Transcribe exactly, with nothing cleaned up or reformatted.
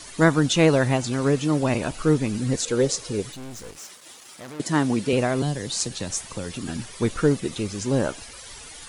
Reverend Shaler has an original way of proving the historicity of Jesus. Every time we date our letters, suggests the clergyman, we prove that Jesus lived.